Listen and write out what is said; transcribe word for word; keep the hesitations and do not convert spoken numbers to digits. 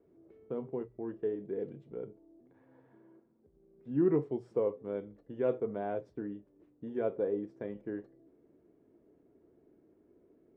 seven point four K damage, man. Beautiful stuff, man. He got the mastery. He got the ace tanker.